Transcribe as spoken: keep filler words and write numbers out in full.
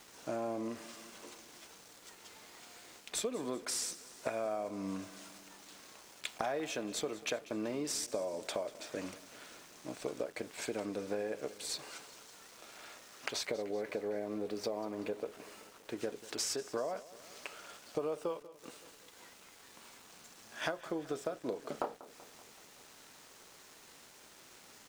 Um, sort of looks um, Asian, sort of Japanese style type thing. I thought that could fit under there. Oops. Just got to work it around the design and get it to get it to sit right. But I thought, how cool does that look?